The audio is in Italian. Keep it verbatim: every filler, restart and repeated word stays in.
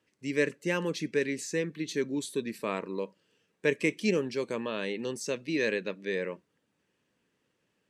Divertiamoci per il semplice gusto di farlo, perché chi non gioca mai non sa vivere davvero.